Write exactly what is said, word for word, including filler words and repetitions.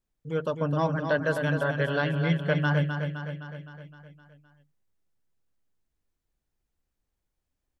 जो तो अपन नौ घंटा दस घंटा डेडलाइन मीट करना है।